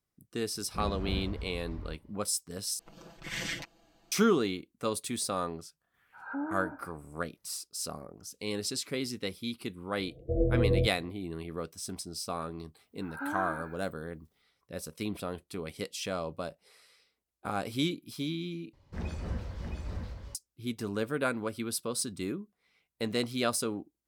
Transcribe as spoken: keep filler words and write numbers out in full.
This is Halloween and like What's This? Truly, those two songs are great songs, and it's just crazy that he could write. I mean, again, he you know he wrote the Simpsons song in, in the car or whatever, and that's a theme song to a hit show. But uh, he he he delivered on what he was supposed to do, and then he also